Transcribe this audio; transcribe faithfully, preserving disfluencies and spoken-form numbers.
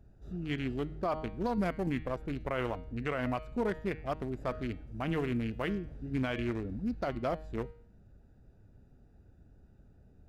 Результаты. Главное помнить простые правила. Играем от скорости, от высоты. Маневренные бои игнорируем. И тогда все.